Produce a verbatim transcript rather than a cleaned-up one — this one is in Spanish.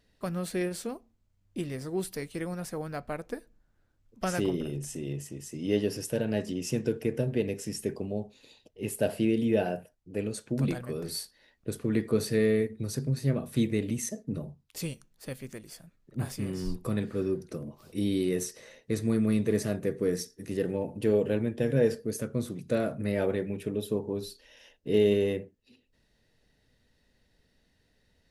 conoce eso y les guste, quieren una segunda parte, van a comprar. Sí, sí, sí, sí. Y ellos estarán allí. Siento que también existe como esta fidelidad de los Totalmente. públicos. Los públicos, se- no sé cómo se llama, ¿fideliza? No. Sí, se fidelizan. Así es. Ujú, con el producto. Y es, es muy, muy interesante, pues, Guillermo, yo realmente agradezco esta consulta, me abre mucho los ojos. Eh,